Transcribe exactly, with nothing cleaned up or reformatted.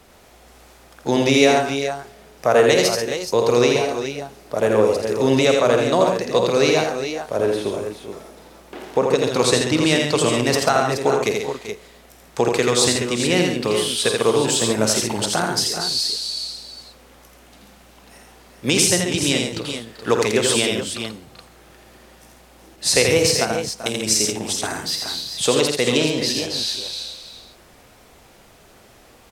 Un día para el este, otro día para el oeste. Un día para el norte, otro día para el sur. Porque nuestros sentimientos son inestables. ¿Por qué? Porque los sentimientos se producen en las circunstancias. Mis sentimientos, lo que yo siento, se gestan en mis circunstancias. Son experiencias.